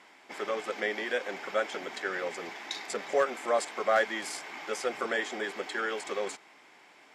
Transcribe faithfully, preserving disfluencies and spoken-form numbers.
for those that may need it, and prevention materials. And it's important for us to provide these this information, these materials to those